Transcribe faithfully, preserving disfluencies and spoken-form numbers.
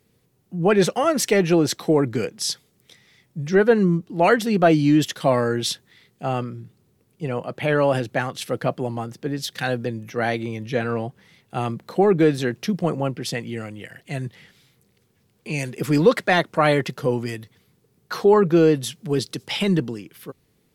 What is on schedule is core goods, driven largely by used cars. Um, you know, apparel has bounced for a couple of months, but it's kind of been dragging in general. Um, core goods are two point one percent year on year. And, and if we look back prior to COVID, core goods was dependably for